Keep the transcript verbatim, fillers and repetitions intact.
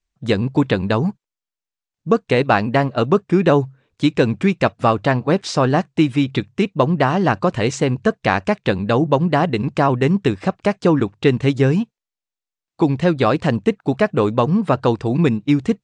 dẫn của trận đấu. Bất kể bạn đang ở bất cứ đâu, chỉ cần truy cập vào trang web Soilat ti vi trực tiếp bóng đá là có thể xem tất cả các trận đấu bóng đá đỉnh cao đến từ khắp các châu lục trên thế giới. Cùng theo dõi thành tích của các đội bóng và cầu thủ mình yêu thích.